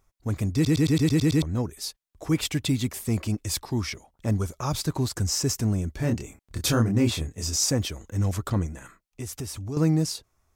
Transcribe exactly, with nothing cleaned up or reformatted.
When conditions notice, quick strategic thinking is crucial, and with obstacles consistently impending, determination is essential in overcoming them. It's this willingness